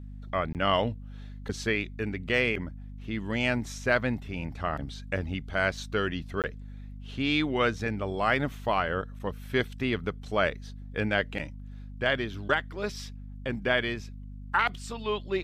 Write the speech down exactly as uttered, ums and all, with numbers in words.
Uh, no, because, see, in the game, he ran seventeen times, and he passed thirty-three. He was in the line of fire for fifty of the plays in that game. That is reckless, and that is absolutely